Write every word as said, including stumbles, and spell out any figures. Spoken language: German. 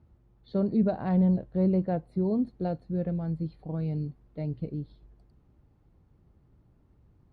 Schon über einen Relegationsplatz würde man sich freuen, denke ich.